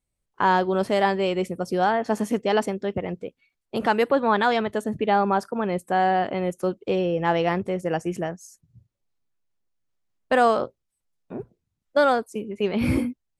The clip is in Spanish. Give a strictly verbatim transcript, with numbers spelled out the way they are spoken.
algunos eran de, de distintas ciudades, o sea, se sentía el acento diferente. En cambio, pues Moana obviamente está inspirado más como en esta, en estos eh, navegantes de las islas. Pero, ¿mm? No, no, sí, sí, sí.